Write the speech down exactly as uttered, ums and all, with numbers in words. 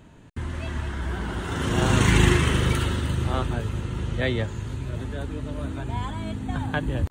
Ah, ah, ya ya. Hati-hati.